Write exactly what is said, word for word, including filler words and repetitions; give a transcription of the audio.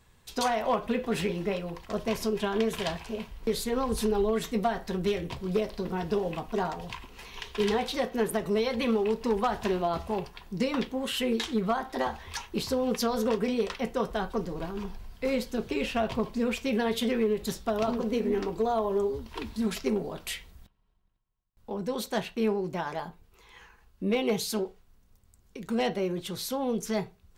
To je otli požigaju od te sunčane zrake. I sinovi su naložiti vatru veliku, ljetovna doba pravo. I načinjati nas da gledimo u tu vatru ovako. Dim puši i vatra i sunce ozgo grije, e to tako duramo. Isto kiša ako pljušti, načinjevinice spavako divnemo glavu, pljušti u oči. Od ustaških udara. Mene su, gledajući u sunce,